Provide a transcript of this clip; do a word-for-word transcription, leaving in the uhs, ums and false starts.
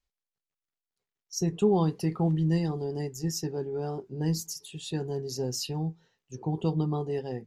Ces taux ont été combinés en un indice évaluant l'institutionnalisation du contournement des règles.